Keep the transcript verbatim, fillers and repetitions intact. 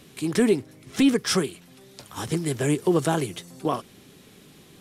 including Fever Tree. I think they're very overvalued. Well,